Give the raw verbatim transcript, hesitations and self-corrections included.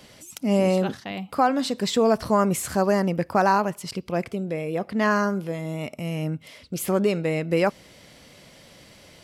כל מה שקשור לתחום המסחרי, אני בכל הארץ, יש לי פרויקטים ביוקנעם ומשרדים ביוקנעם.